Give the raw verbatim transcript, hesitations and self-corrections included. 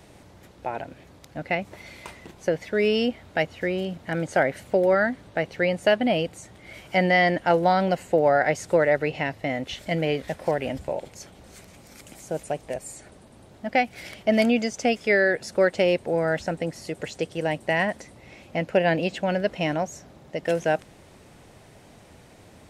bottom. Okay, so three by three, I mean sorry, four by three and seven eighths, and then along the four I scored every half inch and made accordion folds. So it's like this. Okay, and then you just take your score tape or something super sticky like that and put it on each one of the panels that goes up.